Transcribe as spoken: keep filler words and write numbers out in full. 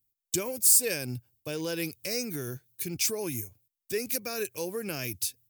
Don't sin by letting anger control you. Think about it overnight